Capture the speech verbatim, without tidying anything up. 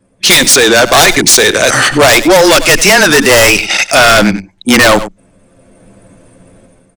Can't say that, but I can say that. Right. Well, look, at the end of the day, um, you know,